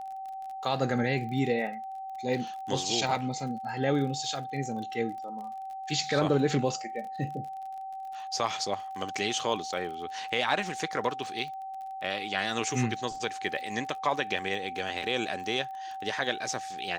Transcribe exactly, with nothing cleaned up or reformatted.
قاعده جماهيريه كبيره يعني، تلاقي نص مظبوط. الشعب مثلا اهلاوي ونص الشعب التاني زملكاوي، فما فيش الكلام ده صح، بالله في الباسكت يعني. صح، صح، ما بتلاقيش خالص. ايوه بالظبط. هي عارف الفكره برضو في ايه؟ آه، يعني انا بشوف وجهه امم نظري في كده، ان انت القاعده الجماهير- الجماهيريه للانديه دي حاجه للاسف يعني